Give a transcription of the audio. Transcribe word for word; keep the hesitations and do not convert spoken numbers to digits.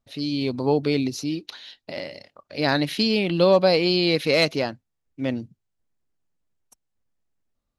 في برو بي ال سي. آه، يعني في اللي هو بقى ايه فئات يعني منه.